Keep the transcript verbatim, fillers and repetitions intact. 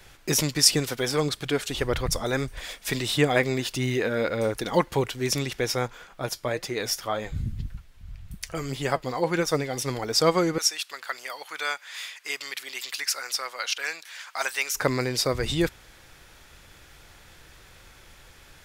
Ist ein bisschen verbesserungsbedürftig, aber trotz allem finde ich hier eigentlich die, äh, den Output wesentlich besser als bei T S drei. Ähm, hier hat man auch wieder so eine ganz normale Serverübersicht. Man kann hier auch wieder eben mit wenigen Klicks einen Server erstellen. Allerdings kann man den Server hier